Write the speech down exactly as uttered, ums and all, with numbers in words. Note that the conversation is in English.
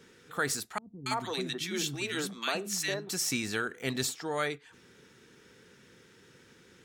crisis properly, the Jewish leaders might send to Caesar and destroy